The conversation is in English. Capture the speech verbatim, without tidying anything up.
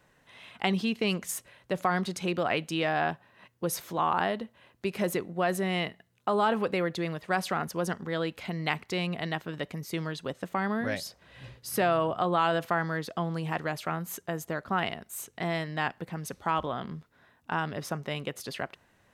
And he thinks the farm-to-table idea was flawed because it wasn't, a lot of what they were doing with restaurants wasn't really connecting enough of the consumers with the farmers. Right. So a lot of the farmers only had restaurants as their clients, and that becomes a problem um, if something gets disrupted.